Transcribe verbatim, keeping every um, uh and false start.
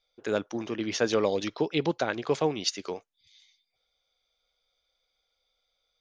dal punto di vista geologico e botanico-faunistico.